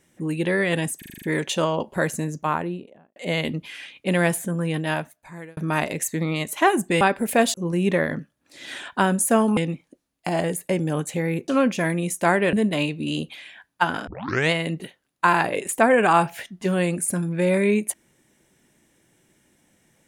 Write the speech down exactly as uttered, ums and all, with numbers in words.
leader in a spiritual person's body. And interestingly enough, part of my experience has been my professional leader. Um, so as a military journey, started in the Navy, um, and I started off doing some very